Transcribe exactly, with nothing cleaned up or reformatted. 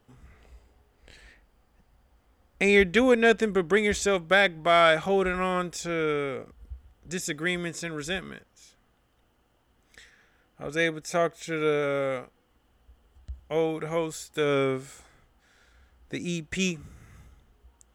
And you're doing nothing but bring yourself back by holding on to disagreements and resentments. I was able to talk to the old host of the E P,